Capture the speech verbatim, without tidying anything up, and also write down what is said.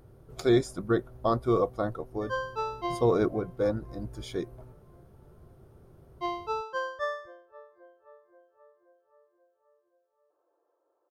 Place the brick onto a plank of wood so it would bend into shape.